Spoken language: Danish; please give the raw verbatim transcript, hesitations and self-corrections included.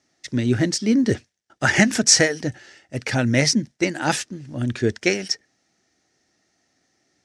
med Johannes Linde. Og han fortalte, at Carl Madsen den aften, hvor han kørte galt,